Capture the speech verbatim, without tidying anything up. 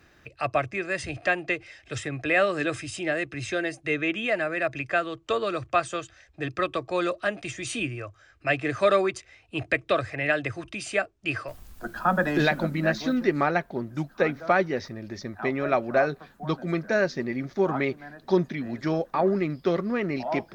A partir de ese instante, los empleados de la oficina de prisiones deberían haber aplicado todos los pasos del protocolo antisuicidio. Michael Horowitz, inspector general de justicia, dijo: la combinación de mala conducta y fallas en el desempeño laboral documentadas en el informe contribuyó a un entorno en el que